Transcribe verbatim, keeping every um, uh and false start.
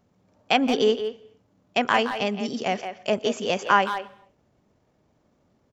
M D A, M I N D E F, and A C S I.